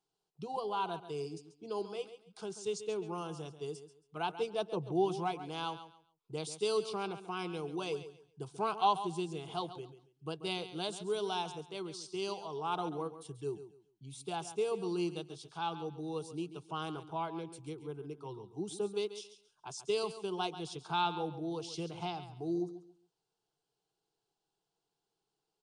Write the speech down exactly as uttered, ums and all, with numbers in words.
do a lot of things, you know, make consistent runs at this. But I think that the Bulls right now, they're still trying to find their way. The front office isn't helping, but let's realize that there is still a lot of work to do. You st I still believe that the Chicago Bulls need to find a partner to get rid of Nikola Vucevic. I still feel like the Chicago Bulls should have moved